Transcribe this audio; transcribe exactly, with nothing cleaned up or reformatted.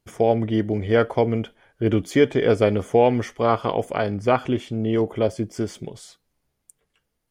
Formgebung herkommend, reduzierte er seine Formensprache auf einen sachlichen Neoklassizismus.